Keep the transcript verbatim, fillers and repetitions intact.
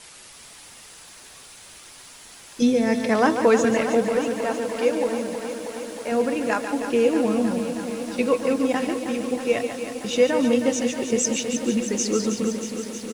E é aquela coisa, né? Obrigar porque eu amo. É obrigar porque eu amo. Digo, eu me arrepio, porque geralmente essas, esses tipos de pessoas, o grupo